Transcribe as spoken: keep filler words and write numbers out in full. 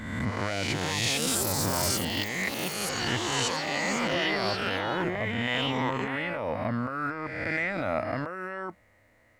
Congratulations, that's awesome. Somebody out there, a banana burrito, a murder banana, a murder